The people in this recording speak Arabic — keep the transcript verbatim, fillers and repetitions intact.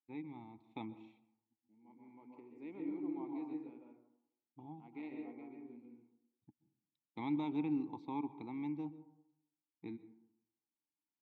إزاي ما تفهمش؟ م م ك زي ما بيقولوا معجزة فعلًا، آه. عجائب، عجائب الدنيا. كمان بقى غير الآثار والكلام من ده ال